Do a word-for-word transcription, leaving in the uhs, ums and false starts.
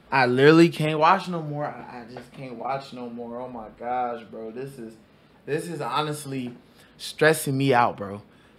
I literally can't watch no more. I, I just can't watch no more. Oh my gosh, bro. This is this is honestly stressing me out, bro.